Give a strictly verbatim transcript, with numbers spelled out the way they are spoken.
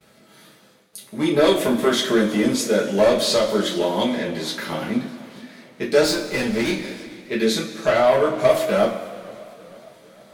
We know from First Corinthians that love suffers long and is kind. It doesn't envy. It isn't proud or puffed up.